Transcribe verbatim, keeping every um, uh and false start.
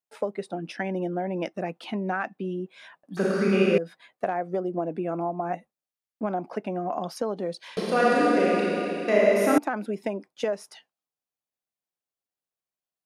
focused on training and learning it that I cannot be the creative that I really want to be on all my when I'm clicking on all cylinders. So I do think that sometimes we think just